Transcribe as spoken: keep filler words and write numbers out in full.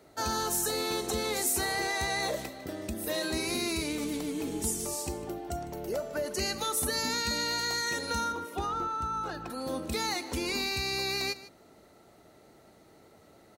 Assim de ser feliz, eu perdi você, não foi porque quis.